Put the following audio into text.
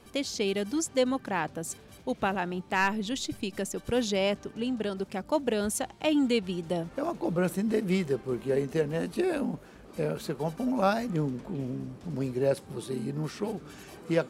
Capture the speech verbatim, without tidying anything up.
Teixeira, dos Democratas. O parlamentar justifica seu projeto, lembrando que a cobrança é indevida. É uma cobrança indevida, porque a internet é, um, é você compra online, um, um, um ingresso para você ir num show, e a,